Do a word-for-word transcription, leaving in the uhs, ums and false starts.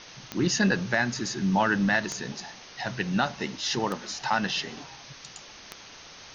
Recent advances in modern medicine have been nothing short of astonishing.